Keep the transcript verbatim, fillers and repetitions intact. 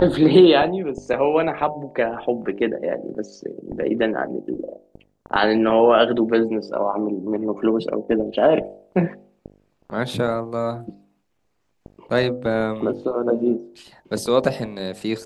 عارف ليه يعني، بس هو انا حبه كحب كده يعني، بس بعيدا عن ال... عن ان هو اخده بيزنس او اعمل منه فلوس او كده، مش عارف. ما شاء الله. طيب. أم، بس هو لذيذ. بس واضح ان في